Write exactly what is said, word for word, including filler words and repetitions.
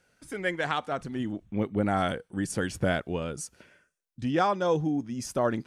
The thing that hopped out to me when, when I researched that was, do y'all know who the starting